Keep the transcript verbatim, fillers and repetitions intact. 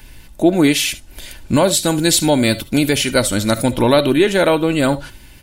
como este, nós estamos nesse momento com investigações na Controladoria Geral da União